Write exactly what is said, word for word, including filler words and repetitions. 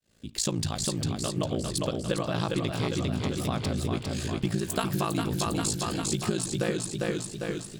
Sometimes, sometimes, not, not always, but there are having occasionally five times a week, because it's that valuable, valuable, because there's, there's, there's,